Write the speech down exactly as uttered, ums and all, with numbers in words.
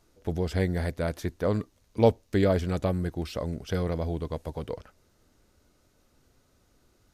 voisi hengähetää, että sitten on loppiaisena tammikuussa on seuraava huutokauppa kotona.